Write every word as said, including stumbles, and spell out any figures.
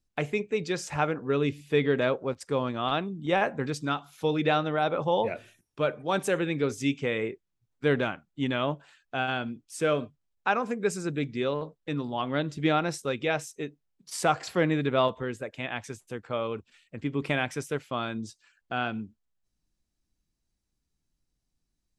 I think they just haven't really figured out what's going on yet. They're just not fully down the rabbit hole. Yeah. But once everything goes Z K, they're done, you know? Um, so I don't think this is a big deal in the long run, to be honest. Like, yes, it sucks for any of the developers that can't access their code and people who can't access their funds. Um,